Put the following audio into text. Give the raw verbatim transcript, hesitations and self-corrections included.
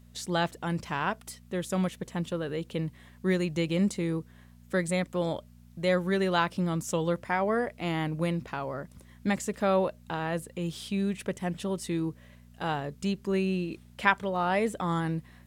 just left untapped. There's so much potential that they can really dig into. For example, they're really lacking on solar power and wind power. Mexico has a huge potential to uh, deeply capitalize on